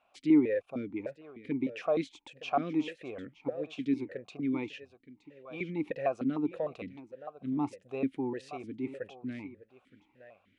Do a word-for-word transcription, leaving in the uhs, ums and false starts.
Stereophobia can be traced to childish fear of which it is a continuation, even if it has another content and must therefore receive a different name.